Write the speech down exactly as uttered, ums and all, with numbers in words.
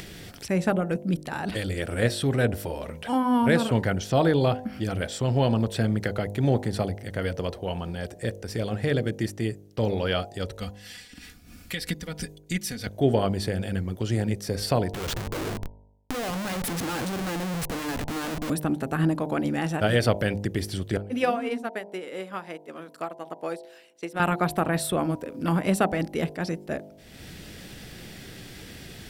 Se ei sano nyt mitään. Eli Ressu Redford. Oh, Ressu on käynyt salilla ja Ressu on huomannut sen, mikä kaikki muutkin salikävijät ovat huomanneet, että siellä on helvetisti tolloja, jotka keskittyvät itsensä kuvaamiseen enemmän kuin siihen itse salityöskentelyyn. Joo, mä itse asiassa mä en muistanut tätä hänen koko nimeensä. Tämä Esa Pentti pisti sut ihan... Joo, Esa Pentti ihan heitti mut kartalta pois. Siis mä rakastan Ressua, mutta no Esa Pentti ehkä sitten...